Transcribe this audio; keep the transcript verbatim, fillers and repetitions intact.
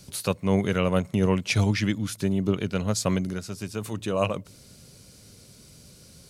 podstatnou i relevantní roli, čehož vyústění byl i tenhle summit, kde se sice fotila, ale